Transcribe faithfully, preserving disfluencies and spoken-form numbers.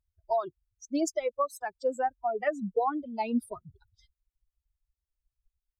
all. These type of structures are called as bond line formula.